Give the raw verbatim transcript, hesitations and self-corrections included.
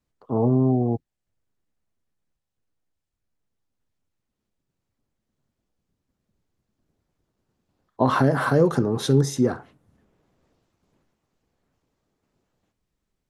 哦，哦，还还有可能生息啊？